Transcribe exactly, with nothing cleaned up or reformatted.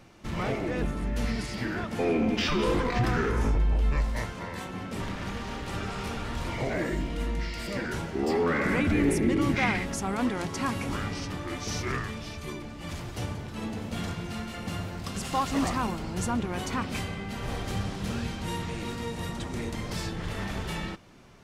My death is ultra kill. Radiant's middle barracks are under attack. His bottom tower is under attack.